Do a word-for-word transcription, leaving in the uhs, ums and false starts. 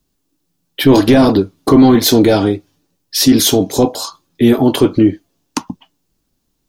Tu regardes comment ils sont garés, s'ils sont propres et entretenus.